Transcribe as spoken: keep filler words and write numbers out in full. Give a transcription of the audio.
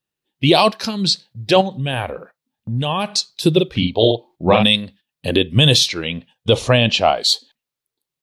The outcomes don't matter, not to the people running and administering the franchise.